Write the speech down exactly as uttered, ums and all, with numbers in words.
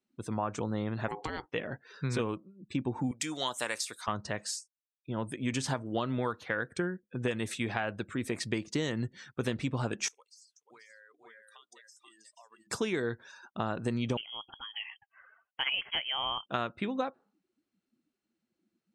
with a module name and have it there. Mm-hmm. So people who do want that extra context, you know, you just have one more character than if you had the prefix baked in, but then people have a choice where where context is already clear, uh, then you don't. Uh, people got